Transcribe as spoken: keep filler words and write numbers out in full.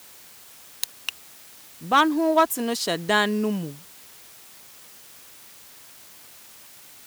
Ban ho wɔte no hyɛ dan no mu.